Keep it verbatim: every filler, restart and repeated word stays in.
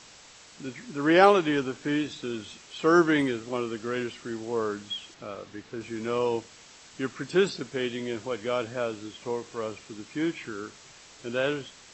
The, the reality of the feast is serving is one of the greatest rewards uh, because you know you're participating in what God has in store for us for the future, and that is